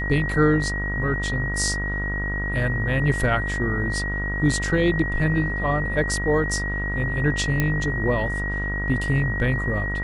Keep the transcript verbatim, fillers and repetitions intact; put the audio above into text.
bankers, merchants, and manufacturers whose trade depended on exports and interchange of wealth became bankrupt.